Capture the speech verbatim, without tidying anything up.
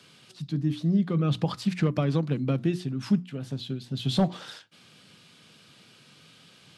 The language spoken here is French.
qui te définit comme un sportif. Tu vois, par exemple, Mbappé, c'est le foot, tu vois, ça se, ça se sent.